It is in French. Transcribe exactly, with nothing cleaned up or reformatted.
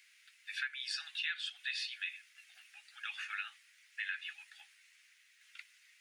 Des familles entières sont décimées, on compte beaucoup d'orphelins, mais la vie reprend.